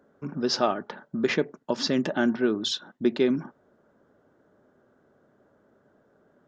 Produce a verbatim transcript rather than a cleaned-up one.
John Wishart, Bishop of Saint Andrews, became